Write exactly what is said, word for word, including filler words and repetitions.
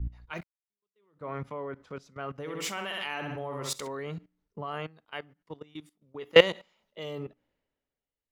I what they were going for with Twisted Metal. They were trying to add more of a storyline, I believe, with it, and